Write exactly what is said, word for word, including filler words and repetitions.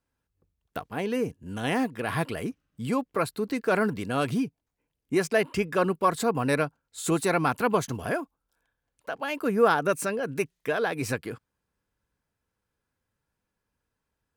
तपाईँले नयाँ ग्राहकलाई यो प्रस्तुतीकरण दिनअघि यसलाई ठिक गर्नुपर्छ भनेर सोचेर मात्र बस्नुभयो? तपाईँको यो आदतसँग दिक्क लागिसक्यो।